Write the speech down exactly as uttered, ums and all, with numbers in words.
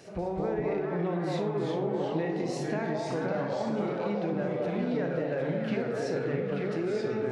poveri non solo le distacco da ogni idolatria della ricchezza del potere,